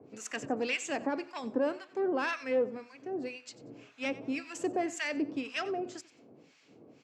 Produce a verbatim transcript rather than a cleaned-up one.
dos cascavelenses acaba encontrando por lá mesmo, é muita gente. E aqui você percebe que realmente